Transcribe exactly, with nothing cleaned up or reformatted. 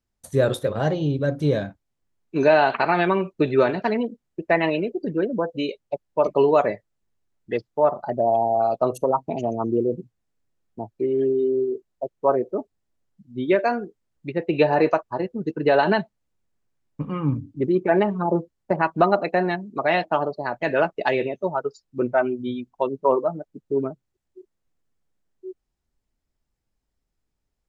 Pasti harus setiap hari berarti ya. Enggak, karena memang tujuannya kan ini ikan yang ini tuh tujuannya buat diekspor keluar ya. Diekspor ada tengkulaknya yang ngambilin. Nah, si ekspor itu dia kan bisa tiga hari empat hari tuh di perjalanan. Mm-mm. Jadi ikannya harus sehat banget ikannya. Makanya salah satu sehatnya adalah si airnya tuh harus beneran dikontrol banget gitu mas.